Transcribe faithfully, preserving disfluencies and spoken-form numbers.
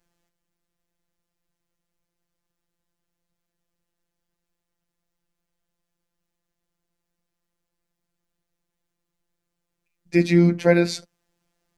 Did you try to